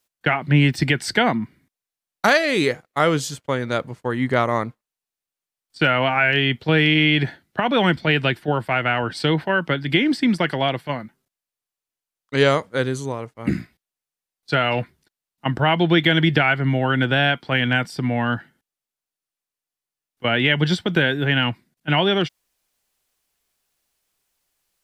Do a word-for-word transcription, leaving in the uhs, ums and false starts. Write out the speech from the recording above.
got me to get Scum. Hey, I was just playing that before you got on. So I played, probably only played like four or five hours so far, but the game seems like a lot of fun. Yeah, it is a lot of fun. So I'm probably going to be diving more into that, playing that some more. But yeah, but just with the, you know, and all the other